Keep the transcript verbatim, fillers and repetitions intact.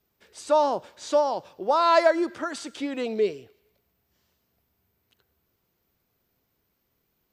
Saul, Saul, why are you persecuting me?